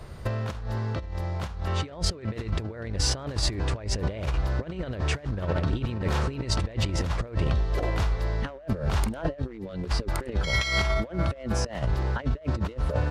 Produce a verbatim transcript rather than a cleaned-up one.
She also admitted to wearing a sauna suit twice a day, running on a treadmill and eating the cleanest veggies and protein. However, not everyone was so critical. One fan said, "I beg to differ.